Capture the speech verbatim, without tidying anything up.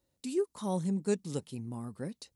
Do you call him good-looking, Margaret?